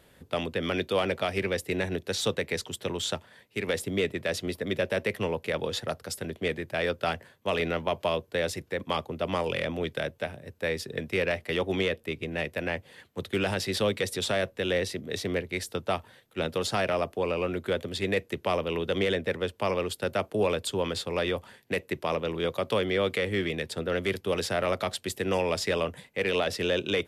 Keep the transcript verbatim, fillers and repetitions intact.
Mutta en mä nyt ole ainakaan hirveästi nähnyt tässä sote-keskustelussa, hirveästi mietitään mistä, mitä tämä teknologia voisi ratkaista. Nyt mietitään jotain valinnanvapautta ja sitten maakuntamalleja ja muita, että, että ei, en tiedä, ehkä joku miettiikin näitä näin. Mutta kyllähän siis oikeasti, jos ajattelee esimerkiksi, tota, kyllähän tuolla sairaalapuolella on nykyään tämmöisiä nettipalveluita, mielenterveyspalvelusta taitaa puolet Suomessa olla jo nettipalvelu, joka toimii oikein hyvin. Että se on tämmöinen virtuaalisairaala kaksi piste nolla, siellä on erilaisille leikkauksia